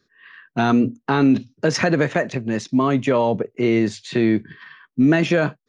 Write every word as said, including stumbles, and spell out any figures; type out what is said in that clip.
Um, and as head of effectiveness, my job is to measure